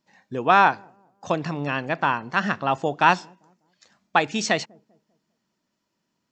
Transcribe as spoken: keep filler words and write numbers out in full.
หรือว่าคนทำงานก็ตามถ้าหากเราโฟกัสไปที่ชัย